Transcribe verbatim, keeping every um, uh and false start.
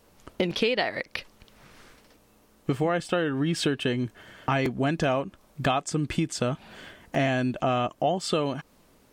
And Kate Eric. Before I started researching, I went out, got some pizza, and uh, also